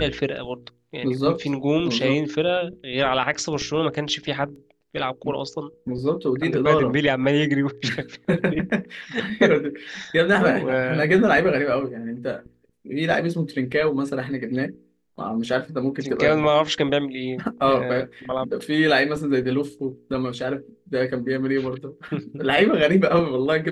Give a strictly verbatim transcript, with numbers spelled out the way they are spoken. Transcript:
الفرقه برضه، يعني يكون في بالظبط نجوم شايلين بالظبط الفرقه، غير على عكس برشلونه ما كانش في حد بيلعب كوره اصلا. بالظبط ودي عندك بقى الإدارة. ديمبلي عمال يجري ومش عارف ايه. ايوه دي. يا ابني احنا احنا احنا جبنا لعيبه غريبه قوي يعني. انت في لعيب اسمه ترينكاو مثلا احنا جبناه، آه، مش عارف انت ممكن وعشان كده تبقى. ما اعرفش كان بيعمل ايه اه آه، فاهم. في الملعب. في لعيب مثلا زي ديلوفو ده، مش عارف ده كان بيعمل ايه برضه. لعيبه غريبه قوي والله.